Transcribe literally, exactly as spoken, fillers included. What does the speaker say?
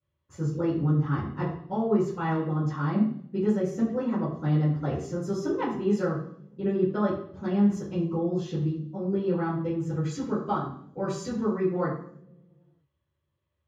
Is late one time. I've always filed on time because I simply have a plan in place. And so sometimes these are, you know, you feel like plans and goals should be only around things that are super fun or super rewarding.